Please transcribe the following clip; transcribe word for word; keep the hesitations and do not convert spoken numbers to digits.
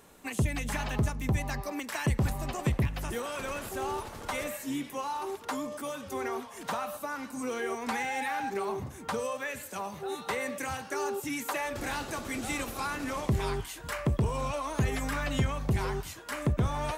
Una sceneggiata, già vi vedo a commentare questo dove cazzo. Io lo so che si può, tu col tuo no, vaffanculo io me ne andrò. Dove sto? Dentro al tozzi, sempre al top, in giro fanno cacchio. Oh, e gli umani oh cacchio. No,